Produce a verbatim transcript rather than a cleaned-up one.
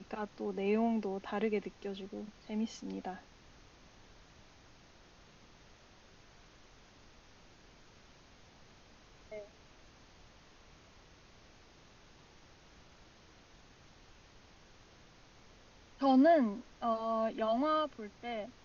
보니까 또 내용도 다르게 느껴지고 재밌습니다. 네. 저는 어, 영화 볼 때